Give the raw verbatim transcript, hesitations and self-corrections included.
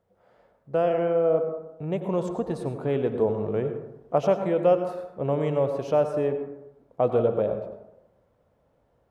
Dar necunoscute sunt căile Domnului, așa că i-a dat în o mie nouă sute șase al doilea băiat.